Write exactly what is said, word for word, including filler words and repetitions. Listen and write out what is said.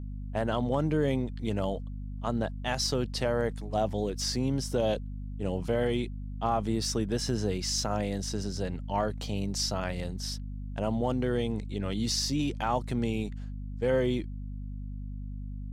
And I'm wondering, you know, on the esoteric level, it seems that, you know, very obviously this is a science, this is an arcane science. And I'm wondering, you know, you see alchemy very